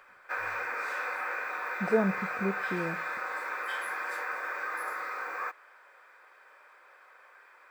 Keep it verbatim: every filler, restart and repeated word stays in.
Гонки включилась.